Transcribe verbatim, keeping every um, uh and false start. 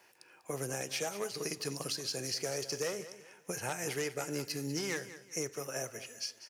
Overnight showers lead to mostly sunny skies today, with highs rebounding to near April averages.